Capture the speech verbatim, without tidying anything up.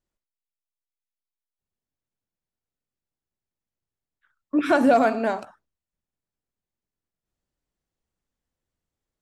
Madonna.